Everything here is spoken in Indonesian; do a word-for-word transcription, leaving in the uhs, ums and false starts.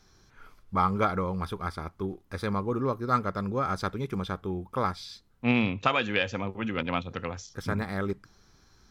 Bangga dong masuk A satu. S M A gue dulu waktu itu angkatan gue A satunya cuma satu kelas. Hmm, sama juga S M A gue juga cuma satu kelas. Kesannya elit.